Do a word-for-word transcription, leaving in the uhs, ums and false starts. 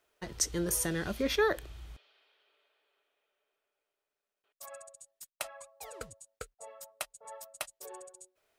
in the center of your shirt.